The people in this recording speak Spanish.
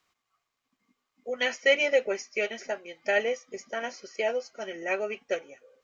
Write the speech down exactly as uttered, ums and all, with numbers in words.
Una serie de cuestiones ambientales están asociados con el lago Victoria.